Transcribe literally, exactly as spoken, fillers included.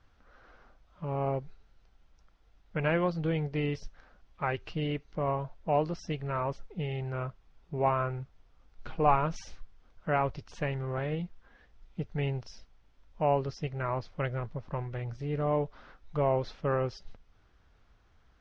Uh, when I was doing this, I keep uh, all the signals in uh, one class routed same way. It means all the signals, for example, from bank zero goes first